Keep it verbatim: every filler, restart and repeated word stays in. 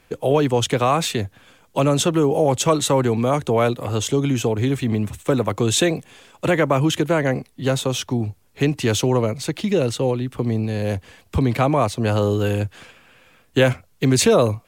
over i vores garage. Og når den så blev over tolv, så var det jo mørkt overalt, og havde slukkelys over det hele, fordi mine forældre var gået i seng. Og der kan jeg bare huske, at hver gang jeg så skulle hente de her sodavand, så kiggede jeg altså over lige på min, øh, på min kammerat, som jeg havde øh, ja, inviteret,